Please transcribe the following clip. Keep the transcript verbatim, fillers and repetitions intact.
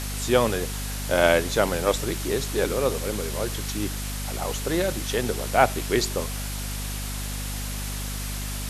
eh, diciamo, le nostre richieste, allora dovremmo rivolgerci all'Austria dicendo: guardate, questo